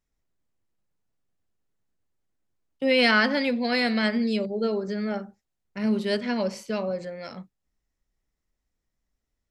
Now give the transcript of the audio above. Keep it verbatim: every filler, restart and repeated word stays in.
对呀，他女朋友也蛮牛的，我真的，哎，我觉得太好笑了，真的。